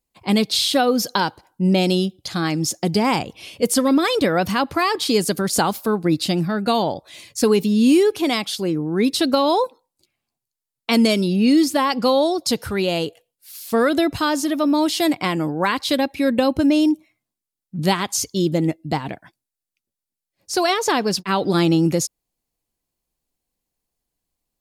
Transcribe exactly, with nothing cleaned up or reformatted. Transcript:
And it shows up many times a day. It's a reminder of how proud she is of herself for reaching her goal. So if you can actually reach a goal and then use that goal to create further positive emotion and ratchet up your dopamine, that's even better. So as I was outlining this